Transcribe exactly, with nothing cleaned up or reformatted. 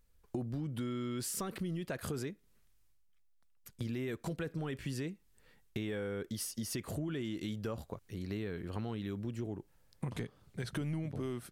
Au bout de cinq minutes à creuser, il est complètement épuisé et euh, il, il s'écroule et, et il dort quoi. Et il est euh, vraiment il est au bout du rouleau. Ok. Est-ce que nous on bon. peut